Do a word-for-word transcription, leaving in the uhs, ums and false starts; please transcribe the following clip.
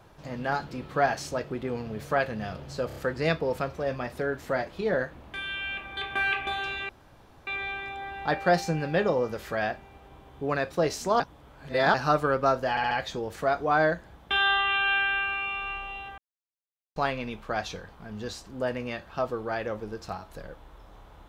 and not depress like we do when we fret a note. So for example, if I'm playing my third fret here, I press in the middle of the fret, but when I play slow, yeah, I hover above that actual fret wire, applying any pressure. I'm just letting it hover right over the top there.